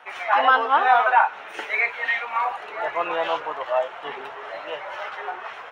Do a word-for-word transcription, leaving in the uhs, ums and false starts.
কিমান হয়? এখন নিৰানব্বৈ টকা এক কেজি।